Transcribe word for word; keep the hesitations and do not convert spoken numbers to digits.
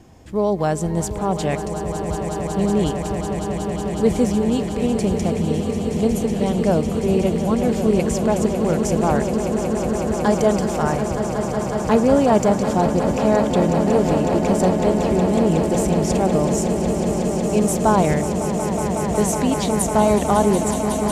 role was in this project unique. With his unique painting technique, Vincent van Gogh created wonderfully expressive works of art. Identify. I really identified with the character in the movie because I've been through many of the same struggles. Inspire. The speech inspired audience